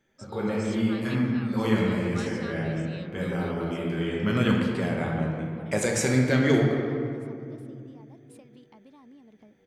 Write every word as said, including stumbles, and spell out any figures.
Akkor neki olyan nehézségben például a védőjét, mert nagyon ki kell rá menni. Ezek szerintem jók.